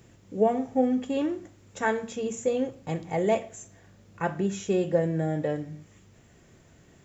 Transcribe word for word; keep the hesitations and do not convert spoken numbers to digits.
Wong Hung Khim Chan Chee Seng and Alex Abisheganaden